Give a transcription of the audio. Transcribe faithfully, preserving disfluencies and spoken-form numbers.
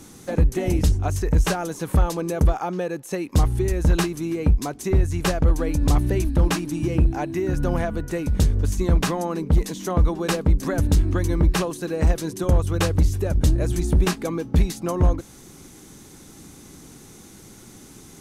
Better days, I sit in silence and find whenever I meditate, my fears alleviate, my tears evaporate, my faith don't deviate, ideas don't have a date, but see I'm growing and getting stronger with every breath, bringing me closer to heaven's doors with every step. As we speak, I'm at peace, no longer